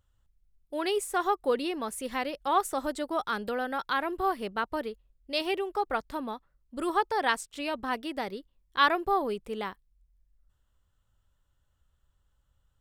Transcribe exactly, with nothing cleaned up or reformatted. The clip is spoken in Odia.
ଉଣେଇଶଶହ କୋଡ଼ିଏ ମସିହାରେ ଅସହଯୋଗ ଆନ୍ଦୋଳନ ଆରମ୍ଭ ହେବା ପରେ ନେହେରୁଙ୍କ ପ୍ରଥମ ବୃହତ ରାଷ୍ଟ୍ରୀୟ ଭାଗିଦାରୀ ଆରମ୍ଭ ହୋଇଥିଲା ।